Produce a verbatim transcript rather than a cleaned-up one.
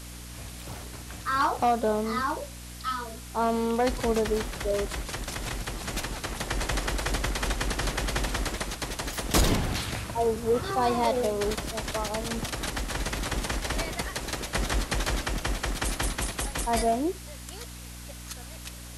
Ow. Hold on. Ow. Ow. Um, recorder these days. I wish oh. I had a reset button. Pardon?